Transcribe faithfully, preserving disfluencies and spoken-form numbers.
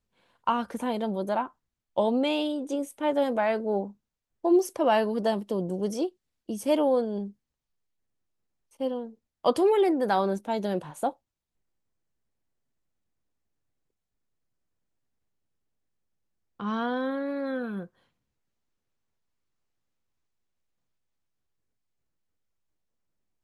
아, 그 사람 이름 뭐더라? 어메이징 스파이더맨 말고, 홈스파 말고, 그 다음에 또 누구지? 이 새로운, 새로운, 어, 톰 홀랜드 나오는 스파이더맨 봤어? 아,